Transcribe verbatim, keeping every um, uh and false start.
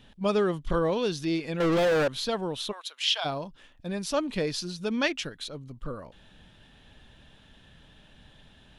Mother of pearl is the inner layer of several sorts of shell, and in some cases the matrix of the pearl.